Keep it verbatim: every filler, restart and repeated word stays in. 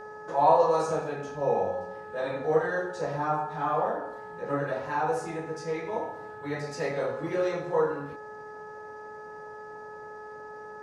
All of us have been told that in order to have power, in order to have a seat at the table, we have to take a really important